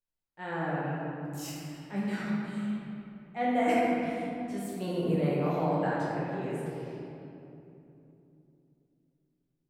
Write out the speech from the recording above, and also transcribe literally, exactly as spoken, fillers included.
Um, I know. And then just me eating a whole batch of cookies.